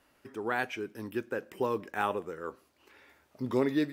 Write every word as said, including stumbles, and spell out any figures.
the ratchet and get that plug out of there. I'm going to give